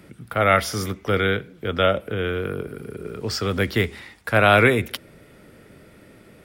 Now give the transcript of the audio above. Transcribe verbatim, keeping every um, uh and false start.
kararsızlıkları ya da e, o sıradaki kararı etki